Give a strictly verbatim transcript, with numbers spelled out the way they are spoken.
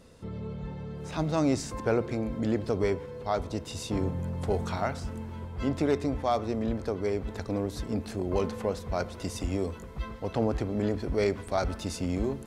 Samsung is developing millimeter wave five G T C U for cars, integrating five G millimeter wave technology into world-first five G T C U. Automotive millimeter wave five G T C U